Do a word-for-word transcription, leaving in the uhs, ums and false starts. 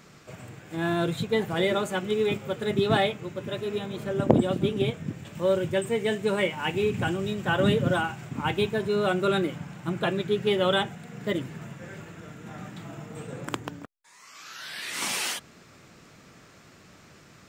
ऋषिकेश भालेराव साहब ने भी एक पत्र दिया है, वो पत्र के भी हम इंशाल्लाह को जवाब देंगे और जल्द से जल्द जो है आगे कानूनी कार्रवाई और आगे का जो आंदोलन है हम कमेटी के दौरान करेंगे।